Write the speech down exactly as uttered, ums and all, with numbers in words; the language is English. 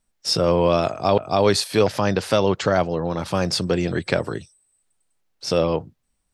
So uh, I, I always feel find a fellow traveler when I find somebody in recovery. So